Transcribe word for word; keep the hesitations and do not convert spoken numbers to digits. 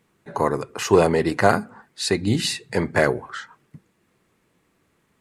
El rècord sud-americà segueix en peu.